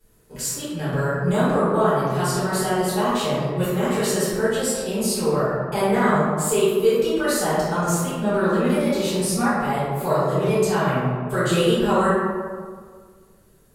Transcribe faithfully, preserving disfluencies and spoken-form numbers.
Sleep Number, number one in customer satisfaction with mattresses purchased in-store. And now, save fifty percent on the Sleep Number Limited Edition Smart Bed for a limited time. For J D Power